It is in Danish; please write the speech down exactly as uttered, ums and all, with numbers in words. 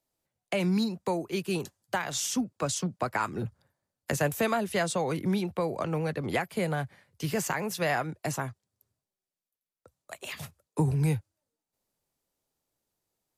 er i min bog ikke en, der er super, super gammel. Altså en femoghalvfjerds-årig i min bog, og nogle af dem, jeg kender, de kan sagtens være, altså, ja, unge.